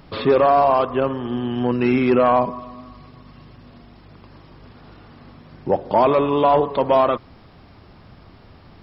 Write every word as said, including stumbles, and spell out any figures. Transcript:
सिराजम मुनीरा। वक़ाल अल्लाहु तबारक